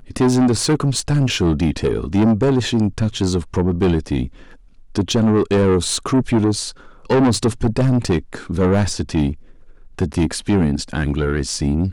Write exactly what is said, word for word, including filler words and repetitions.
It is in the circumstantial detail, the embellishing touches of probability, the general air of scrupulous, almost of pedantic veracity, that the experienced angler is seen.